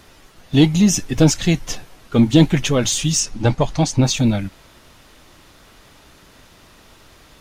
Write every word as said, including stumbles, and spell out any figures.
L'église est inscrite comme bien culturel suisse d'importance nationale.